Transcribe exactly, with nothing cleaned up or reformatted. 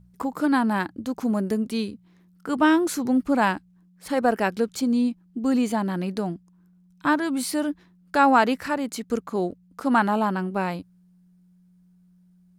खौ खोनाना दुखु मोनदों दि गोबां सुबुंफोरा साइबार गाग्लोबथिनि बोलि जानानै दं आरो बिसोर गावारि खारिथिफोरखौ खोमाना लानांबाय।